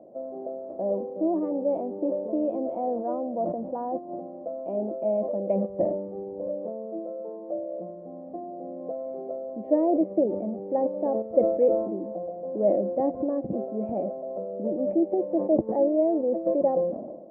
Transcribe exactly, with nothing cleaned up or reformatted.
a two hundred fifty milliliter round bottom flask, and air condenser. Dry the seed and flush out separately. Wear a dust mask if you have. The increased surface area will speed up